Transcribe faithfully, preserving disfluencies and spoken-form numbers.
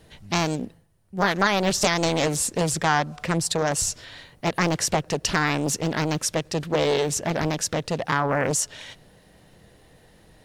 And what my understanding is, is God comes to us at unexpected times, in unexpected ways, at unexpected hours.